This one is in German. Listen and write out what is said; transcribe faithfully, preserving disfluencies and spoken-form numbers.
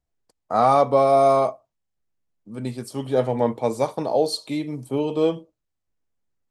Aber wenn ich jetzt wirklich einfach mal ein paar Sachen ausgeben würde,